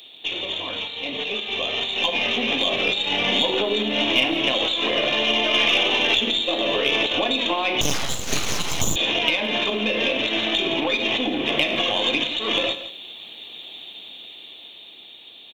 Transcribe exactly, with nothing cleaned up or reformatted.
And taste buds of food lovers, locally and elsewhere. To celebrate twenty-five and commitment to great food and quality service.